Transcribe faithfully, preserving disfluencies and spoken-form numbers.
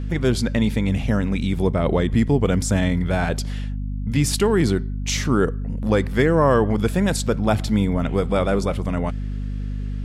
I think there's anything inherently evil about white people, but I'm saying that these stories are true. Like, there are... The thing that's, that left me when... It, well, that I was left with when I watched...